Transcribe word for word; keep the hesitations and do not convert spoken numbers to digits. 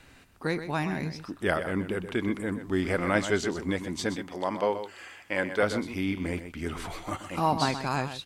Great wineries. Yeah, and, and, and, and we had a nice visit with Nick and Cindy Palumbo, and doesn't he make beautiful wines? Oh, my gosh.